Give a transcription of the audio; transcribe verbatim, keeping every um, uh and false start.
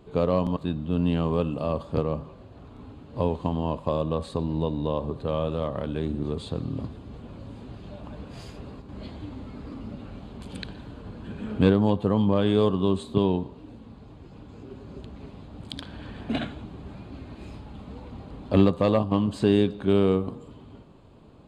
करामत दुनिया वल आखिरा औ कमा क़ाल सल्लल्लाहु तआला अलैहि वसल्लम। मेरे मोहतरम भाई और दोस्तों, अल्लाह ताला हमसे एक